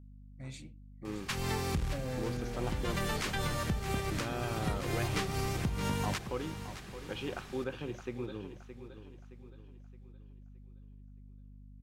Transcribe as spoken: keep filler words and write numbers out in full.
ماشي. امم بص استنى احكي لك قصة. ده واحد عبقري ماشي، اخوه دخل السجن ظلم.